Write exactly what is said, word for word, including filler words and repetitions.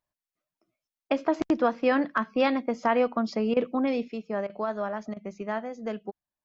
Esta situación hacía necesario conseguir un edificio adecuado a las necesidades del público.